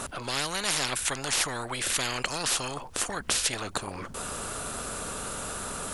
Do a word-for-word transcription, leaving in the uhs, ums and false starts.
A mile and a half from the shore we found also Fort Steilacoom.